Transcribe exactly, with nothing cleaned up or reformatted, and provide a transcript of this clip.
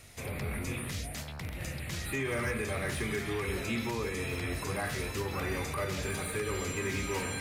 Sí, obviamente la reacción que tuvo el equipo, el coraje que tuvo para ir a buscar un tres a cero, cualquier equipo